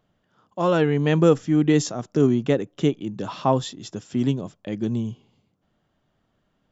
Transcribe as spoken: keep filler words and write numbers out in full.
all I remember a few days after we get a cake in the house is the feeling of agony